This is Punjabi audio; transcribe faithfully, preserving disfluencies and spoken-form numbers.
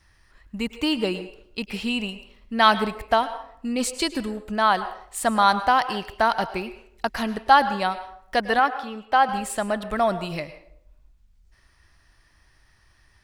ਦਿੱਤੀ ਗਈ ਇਕਹਿਰੀ ਨਾਗਰਿਕਤਾ ਨਿਸ਼ਚਿਤ ਰੂਪ ਨਾਲ ਸਮਾਨਤਾ, ਏਕਤਾ ਅਤੇ ਅਖੰਡਤਾ ਦੀਆਂ ਕਦਰਾਂ ਕੀਮਤਾਂ ਦੀ ਸਮਝ ਬਣਾਉਂਦੀ ਹੈ।